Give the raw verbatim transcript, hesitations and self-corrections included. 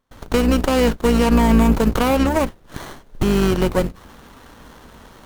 técnica y después ya no, no encontraba el lugar. Y le conté